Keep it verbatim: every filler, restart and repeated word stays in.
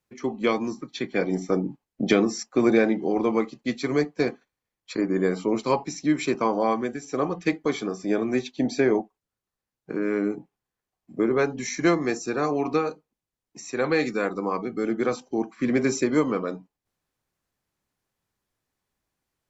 çok yalnızlık çeker insan. Canı sıkılır yani orada vakit geçirmek de şey değil yani. Sonuçta hapis gibi bir şey, tamam Ahmet'sin ama tek başınasın. Yanında hiç kimse yok. Ee, Böyle ben düşünüyorum mesela orada sinemaya giderdim abi. Böyle biraz korku filmi de seviyorum ya ben.